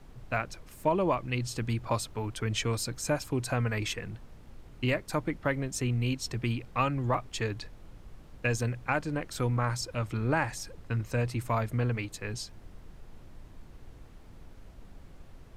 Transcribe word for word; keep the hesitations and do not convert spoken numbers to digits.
that follow-up needs to be possible to ensure successful termination. The ectopic pregnancy needs to be unruptured. There's an adnexal mass of less than thirty-five millimeters.